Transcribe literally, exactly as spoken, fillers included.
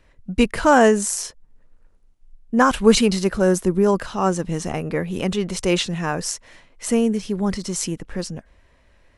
Because, not wishing to disclose the real cause of his anger, he entered the station house, saying that he wanted to see the prisoner.